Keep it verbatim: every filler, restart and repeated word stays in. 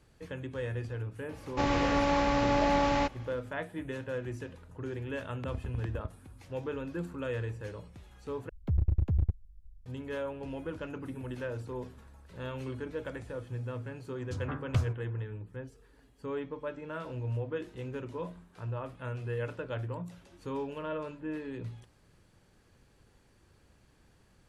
கண்டிப்பாக எரேஸ் ஆகிடும் friends. So இப்போ ஃபேக்ட்ரி டேட்டா ரீசெட் கொடுக்குறீங்களே அந்த ஆப்ஷன் மாதிரி தான் மொபைல் வந்து ஃபுல்லாக எரேஸ் ஆகிடும். ஸோ நீங்கள் உங்கள் மொபைல் கண்டுபிடிக்க முடியல, ஸோ உங்களுக்கு இருக்க கடைசி ஆப்ஷன் இதுதான் ஃப்ரெண்ட்ஸ். ஸோ இதை கண்டிப்பாக நீங்கள் ட்ரை பண்ணிடுங்க ஃப்ரெண்ட்ஸ். ஸோ இப்போ பார்த்தீங்கன்னா உங்கள் மொபைல் எங்கே இருக்கோ அந்த ஆப் அந்த இடத்த காட்டிடும். ஸோ உங்களால் வந்து